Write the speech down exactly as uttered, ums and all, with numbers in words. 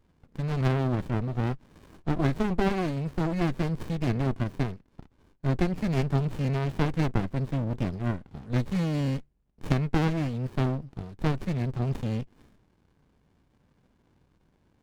听众朋友，我是那个伟创多月营收月增 七点六%， 呃，跟去年同期呢衰退 百分之五点二， 累计前多月营收啊，较去年同期